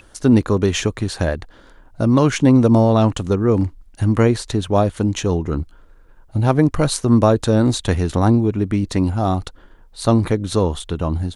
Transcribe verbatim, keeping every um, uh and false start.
Mister Nickleby shook his head, and motioning them all out of the room, embraced his wife and children, and having pressed them by turns to his languidly beating heart, sunk exhausted on his